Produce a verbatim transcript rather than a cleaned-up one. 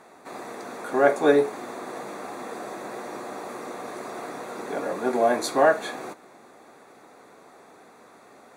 correctly. We've got our midlines marked.